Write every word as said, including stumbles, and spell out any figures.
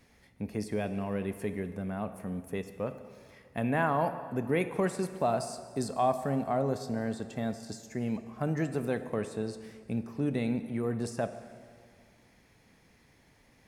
in case you hadn't already figured them out from Facebook. And now, the Great Courses Plus is offering our listeners a chance to stream hundreds of their courses, including your Deception